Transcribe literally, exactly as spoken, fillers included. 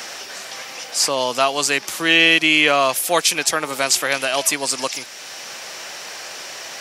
So that was a pretty uh, fortunate turn of events for him that L T wasn't looking.